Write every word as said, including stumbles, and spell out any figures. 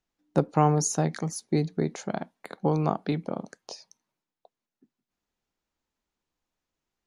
The promised cycle speedway track will not be built.